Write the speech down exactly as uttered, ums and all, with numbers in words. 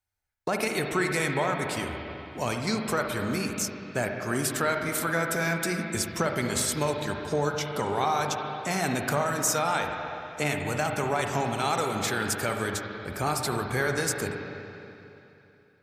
Like at your pregame barbecue. While you prep your meats, that grease trap you forgot to empty is prepping to smoke your porch, garage, and the car inside. And without the right home and auto insurance coverage, the cost to repair this could